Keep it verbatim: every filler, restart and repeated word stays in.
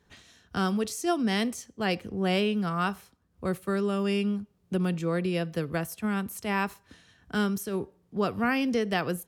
um, which still meant like laying off or furloughing the majority of the restaurant staff. Um, so what Ryan did that was